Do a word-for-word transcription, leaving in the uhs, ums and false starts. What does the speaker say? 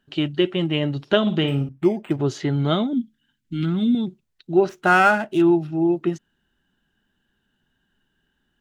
que dependendo também do que você não, não gostar, eu vou pensar